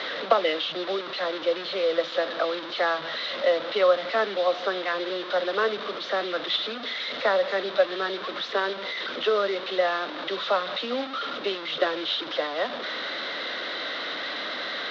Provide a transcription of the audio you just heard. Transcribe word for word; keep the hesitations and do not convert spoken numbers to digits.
بەڵێش بووی کاریگەری هەیە لەسەر ئەوەی کە پێوەرەکان بۆ هەڵسەنگاندنی پەرلەمانی کوردستان بەگشتی کارەکانی پەرلەمانی کوردستان جۆرێک لە دووفاقی و بێوجدانیشی تایە.